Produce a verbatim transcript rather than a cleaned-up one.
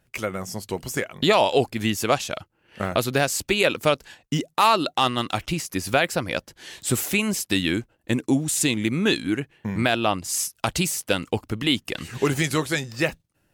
den som står på scen. Ja, och vice versa. Mm. Alltså det här spel, för att i all annan artistisk verksamhet så finns det ju en osynlig mur mm. mellan artisten och publiken. Och det finns ju också en jätte